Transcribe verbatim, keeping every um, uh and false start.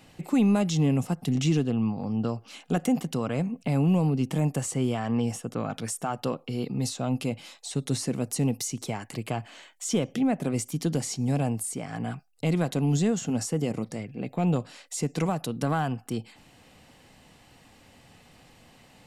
le cui immagini hanno fatto il giro del mondo. L'attentatore è un uomo di trentasei anni, è stato arrestato e messo anche sotto osservazione psichiatrica. Si è prima travestito da signora anziana, è arrivato al museo su una sedia a rotelle. Quando si è trovato davanti